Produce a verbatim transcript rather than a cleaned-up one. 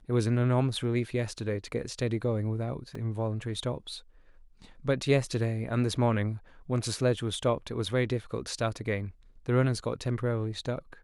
It was an enormous relief yesterday to get steady going without involuntary stops. But yesterday and this morning, once the sledge was stopped, it was very difficult to start again. The runners got temporarily stuck.